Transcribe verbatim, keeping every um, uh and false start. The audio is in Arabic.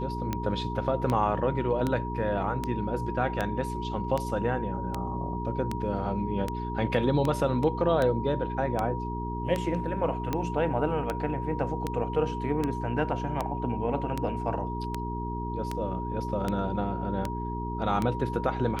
يا اسطى انت مش اتفقت مع الراجل وقال لك آه، عندي المقاس بتاعك؟ يعني لسه مش هنفصل يعني يعني اعتقد آه، هن يعني هنكلمه مثلا بكره يقوم جايب الحاجه عادي. ماشي، انت ليه ما رحتلوش؟ طيب ما ده اللي انا بتكلم فيه، انت المفروض كنت رحت له عشان تجيب الاستندات عشان احنا نحط الموبايلات ونبدا نفرغ. يا اسطى يا اسطى انا انا انا انا عملت افتتاح